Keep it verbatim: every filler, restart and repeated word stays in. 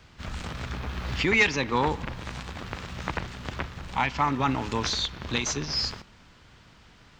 A few years ago, I found one of those places